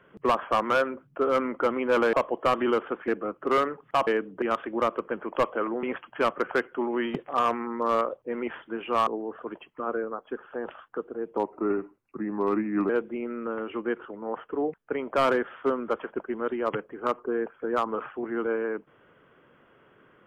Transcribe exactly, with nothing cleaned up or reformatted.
plasament în căminele potabile să fie bătrân, apă de asigurată pentru toată lumea. Instituția prefectului am emis deja o solicitare în acest sens către toate primăriile din județul nostru, prin care sunt aceste primării avertizate să ia măsurile